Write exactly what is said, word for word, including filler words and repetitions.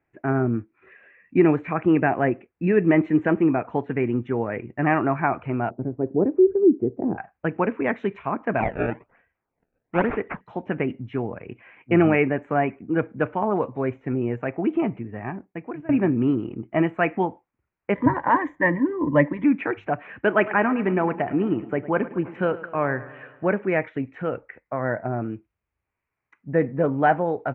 um, you know, was talking about, like, you had mentioned something about cultivating joy, and I don't know how it came up, but I was like, what if we really did that? Like, what if we actually talked about it? What is it to cultivate joy in mm-hmm. a way that's like, the, the follow-up voice to me is like, well, we can't do that. Like, what does that even mean? And it's like, well, if not us, then who? Like, we do church stuff, but like, I don't even know what that means. Like, what if we took our, what if we actually took our, um, the, the level of